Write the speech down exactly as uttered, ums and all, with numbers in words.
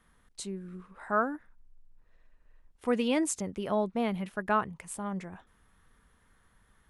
to her? For the instant, the old man had forgotten Cassandra.